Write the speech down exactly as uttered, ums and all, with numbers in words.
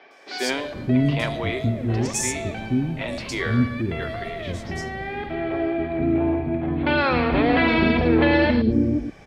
Soon, you can't wait to see and hear your creations.